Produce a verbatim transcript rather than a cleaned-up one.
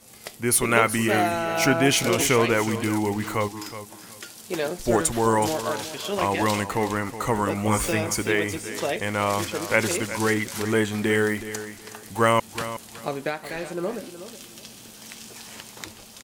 This will not be a traditional show that we do where we cover, you know, sports world. Uh, we're only covering covering one thing today, and uh, that is the great, the legendary ground. I'll be back, guys, in a moment.